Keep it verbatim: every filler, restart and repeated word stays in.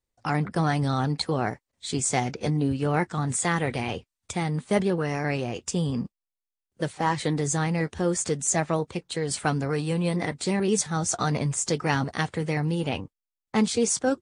aren't going on tour, she said in New York on Saturday, the tenth of February eighteen. The fashion designer posted several pictures from the reunion at Geri's house on Instagram after their meeting. And she spoke